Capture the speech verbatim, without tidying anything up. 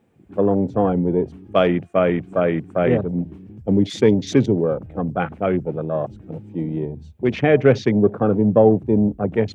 a long time with its fade, fade, fade, fade, yeah. and, and we've seen scissor work come back over the last kind of few years, which hairdressing were kind of involved in, I guess,